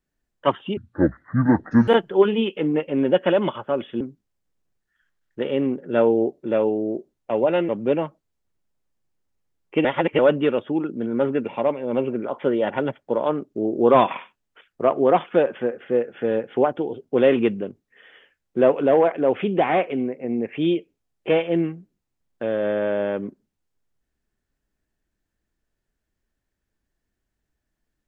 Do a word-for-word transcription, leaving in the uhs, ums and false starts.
تفصيل تقدر تقول لي ان ان ده كلام ما حصلش، لان لو لو اولا ربنا كده حاجه يودي الرسول من المسجد الحرام الى المسجد الاقصى، يعني لنا في القران وراح وراح في في في في, في وقت قليل جدا. لو لو لو في ادعاء ان ان في كائن